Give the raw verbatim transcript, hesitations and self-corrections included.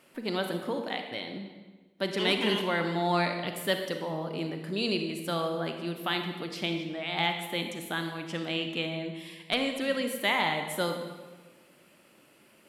freaking wasn't cool back then. But Jamaicans mm-hmm. were more acceptable in the community. So, like, you would find people changing their accent to sound more Jamaican. And it's really sad. So,